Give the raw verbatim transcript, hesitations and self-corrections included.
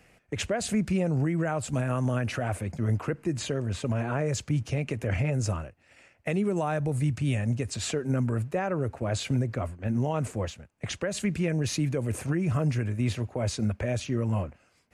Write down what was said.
ExpressVPN reroutes my online traffic through encrypted servers so my I S P can't get their hands on it. Any reliable V P N gets a certain number of data requests from the government and law enforcement. ExpressVPN received over three hundred of these requests in the past year alone.